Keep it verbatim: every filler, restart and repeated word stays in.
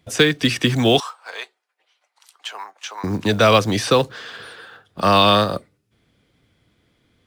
tých, tých dvoch, hej, čo, čo nedáva zmysel. A